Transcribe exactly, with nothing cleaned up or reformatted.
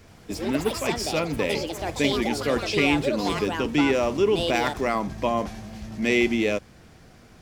And it looks like Sunday, things are going to start changing a little bit. There'll be a little background bump, maybe a